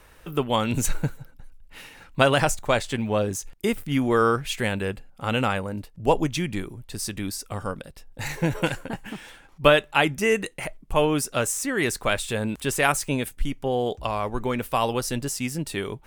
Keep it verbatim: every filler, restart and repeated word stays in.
the ones. My last question was, if you were stranded on an island, what would you do to seduce a hermit? But I did pose a serious question, just asking if people uh, were going to follow us into season two.